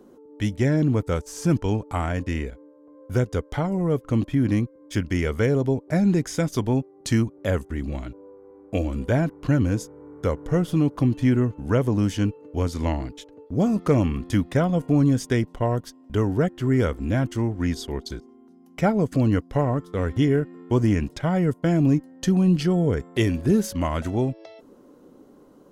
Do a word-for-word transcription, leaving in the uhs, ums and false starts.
began with a simple idea: that the power of computing should be available and accessible to everyone. On that premise, the personal computer revolution was launched. Welcome to California State Parks Directory of Natural Resources. California parks are here for the entire family to enjoy. In this module,